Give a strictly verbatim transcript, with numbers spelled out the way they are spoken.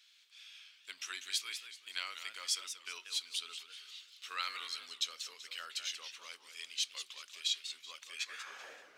than previously. You know, I think I sort of built some sort of parameters in which I thought the character should operate within. He spoke like this, he moved like this.